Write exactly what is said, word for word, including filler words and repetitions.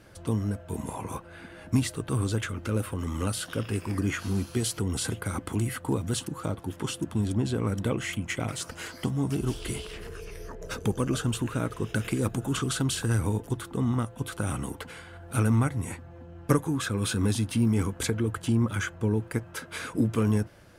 To nepomohlo. Místo toho začal telefon mlaskat, jako když můj pěstoun srká polívku a ve sluchátku postupně zmizela další část Tomovy ruky. Popadl jsem sluchátko taky a pokusil jsem se ho od Toma odtáhnout, ale marně. Prokousalo se mezi tím jeho předloktím až po loket, úplně